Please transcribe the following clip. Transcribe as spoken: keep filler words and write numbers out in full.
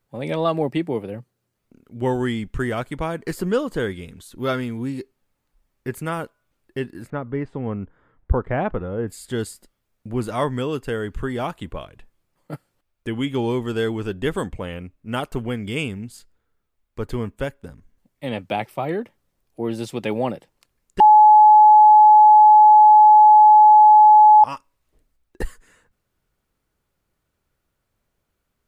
Well, they got a lot more people over there. Were we preoccupied? It's the military games. I mean, we. It's not. It, it's not based on per capita. It's just, was our military preoccupied? Did we go over there with a different plan, not to win games, but to infect them? And it backfired? Or is this what they wanted?